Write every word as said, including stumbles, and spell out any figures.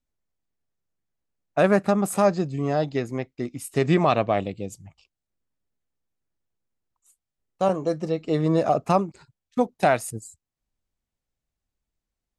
Evet ama sadece dünyayı gezmek değil, istediğim arabayla gezmek. Sen de direkt evini a- tam çok tersiz.